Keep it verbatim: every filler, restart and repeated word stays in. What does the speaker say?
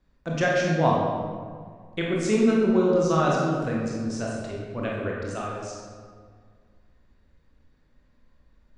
Objection one. It would seem that the will desires all things of necessity, whatever it desires.